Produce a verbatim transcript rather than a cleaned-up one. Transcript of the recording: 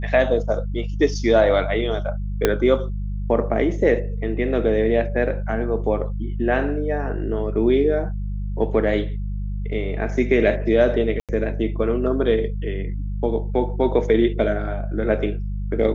Deja de pensar, me dijiste ciudad igual, ahí me matas. Pero te digo, por países, entiendo que debería ser algo por Islandia, Noruega o por ahí. Eh, así que la ciudad tiene que ser así, con un nombre eh, poco, poco, poco feliz para los latinos. Pero